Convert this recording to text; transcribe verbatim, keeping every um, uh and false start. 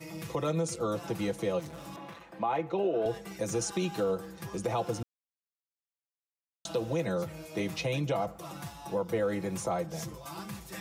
put on this earth to be a failure. My goal as a speaker is to help as the winner they've chained up or buried inside them.